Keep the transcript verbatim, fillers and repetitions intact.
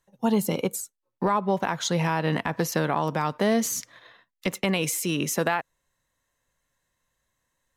what is it? It's Rob Wolf actually had an episode all about this. It's N A C. So that